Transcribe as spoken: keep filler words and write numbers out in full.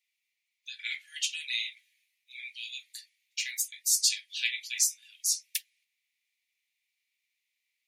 The Aboriginal name Moonbullock translates to hiding place in the hills.